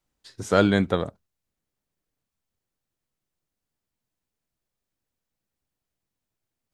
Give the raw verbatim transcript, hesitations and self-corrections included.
اسألني انت بقى.